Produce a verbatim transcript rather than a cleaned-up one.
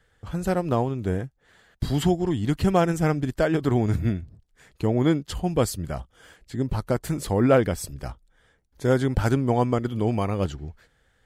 한 사람 나오는데 부속으로 이렇게 많은 사람들이 딸려 들어오는 경우는 처음 봤습니다. 지금 바깥은 설날 같습니다. 제가 지금 받은 명함만 해도 너무 많아가지고